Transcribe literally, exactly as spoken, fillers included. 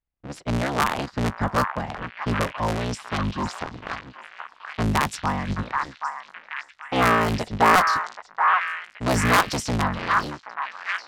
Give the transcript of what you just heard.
in your life in a public way, he will always send you someone. And that's why I'm here. And that was not just a memory.